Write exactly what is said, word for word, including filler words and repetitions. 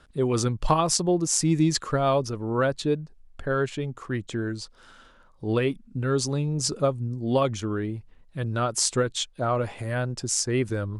It was impossible to see these crowds of wretched, perishing creatures, late nurslings of luxury, and not stretch out a hand to save them